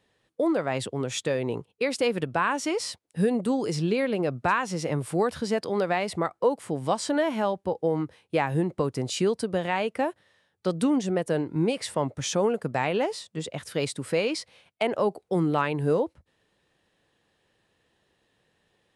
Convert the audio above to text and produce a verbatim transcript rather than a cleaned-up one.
Onderwijsondersteuning. Eerst even de basis. Hun doel is leerlingen basis- en voortgezet onderwijs, maar ook volwassenen helpen om ja, hun potentieel te bereiken. Dat doen ze met een mix van persoonlijke bijles, dus echt face-to-face, en ook online hulp.